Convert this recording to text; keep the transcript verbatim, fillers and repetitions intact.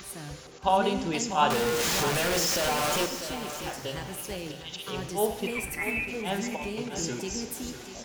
According to his father, numerous seraphic have been invoked and spoken